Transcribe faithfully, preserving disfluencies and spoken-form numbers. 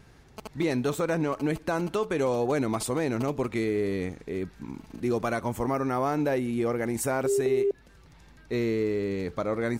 Bien, dos horas no, no es tanto, pero bueno, más o menos, ¿no? Porque, eh, digo, para conformar una banda y organizarse, eh, para organizar